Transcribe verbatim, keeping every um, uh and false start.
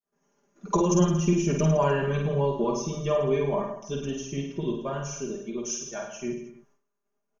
高庄区是中华人民共和国新疆维吾尔自治区吐鲁番市的一个市辖区。